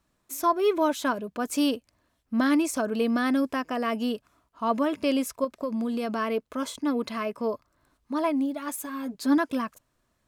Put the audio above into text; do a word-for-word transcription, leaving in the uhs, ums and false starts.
सबै वर्षहरूपछि, मानिसहरूले मानवताका लागि हबल टेलिस्कोपको मूल्यबारे प्रश्न उठाएको मलाई निराशाजनक लाग्छ।